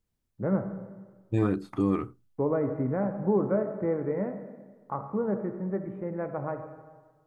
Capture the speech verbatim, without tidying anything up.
Değil mi? Evet, doğru. Dolayısıyla burada devreye aklın ötesinde bir şeyler daha